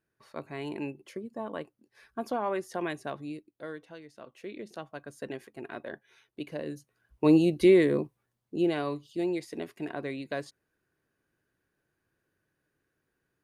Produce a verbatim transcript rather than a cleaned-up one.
Okay, and treat that like that's why I always tell myself you or tell yourself, treat yourself like a significant other because when you do, you know, you and your significant other, you guys